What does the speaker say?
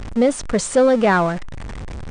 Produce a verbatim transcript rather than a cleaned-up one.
Miss Priscilla Gower.